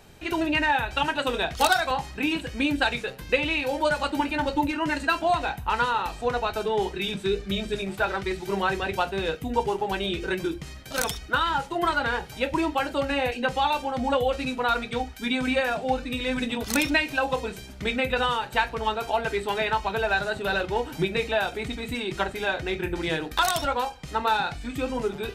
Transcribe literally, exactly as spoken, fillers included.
இது தூங்குவீங்கன்னு கமெண்ட்ல சொல்லுங்க. முதல்ல ரீல்ஸ் மீம்ஸ் அடிக்ட். டெய்லி ஒன்பது பத்து மணிக்கு நம்ம தூங்கிரணும்னு நினைச்சு தான் போவாங்க. ஆனா போனை பார்த்ததும் ரீல்ஸ் மீம்ஸ் இன்ஸ்டாகிராம் ஃபேஸ்புக் மாறி மாறி பார்த்து தூங்க போறப்ப மணி ரெண்டு. நான் தூங்கினா தானே எப்படியும் படுத்தோடனே இந்த பாலா போன மூளை ஓவர் திங்கிங் பண்ண ஆரம்பிக்கும். விடிய விடிய over திங்கிங்லேயே விடிஞ்சிரும். Mid night love couples mid நைட்ல தான் சேட் பண்ணுவாங்க, கால்ல பேசுவாங்க. ஏன்னா பகல்ல வேற ஏதாச்சும் வேலை இருக்கும். மிட் நைட்ல பேசி பேசி கடைசியில நைட் ரெண்டு மணி ஆயிரும். அதாவது நம்ம ஃபியூச்சர்னு ஒன்று இருக்கு.